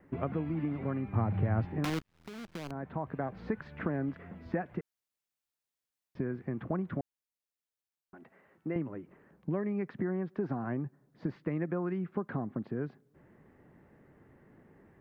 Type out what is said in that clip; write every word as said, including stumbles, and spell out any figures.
of the Leading Learning Podcast, and and I talk about six trends set to in twenty twenty, namely learning experience design, sustainability for conferences,